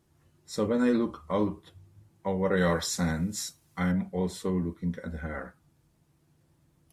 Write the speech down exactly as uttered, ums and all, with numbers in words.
So when I look out over your sands, I'm also looking at her.